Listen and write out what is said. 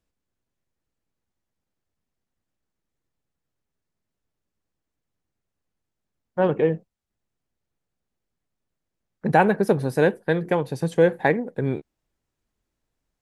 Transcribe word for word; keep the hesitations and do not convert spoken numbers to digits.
فاهمك ايه. انت عندك مثلا مسلسلات، خلينا نتكلم عن مسلسلات شويه في حاجه.